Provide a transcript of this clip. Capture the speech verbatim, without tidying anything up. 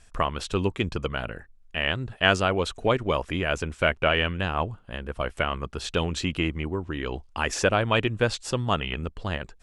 promised to look into the matter, and, as I was quite wealthy, as in fact I am now, and if I found that the stones he gave me were real, I said I might invest some money in the plant.